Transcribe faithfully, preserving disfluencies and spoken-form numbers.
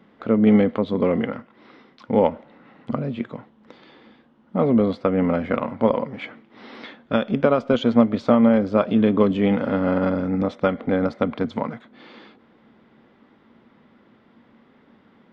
robimy, po co to robimy. Ło, ale dziko. A sobie zostawimy na zielono, podoba mi się. I teraz też jest napisane, za ile godzin następny, następny dzwonek.